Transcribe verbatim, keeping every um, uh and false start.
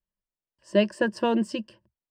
sechsundzwanzig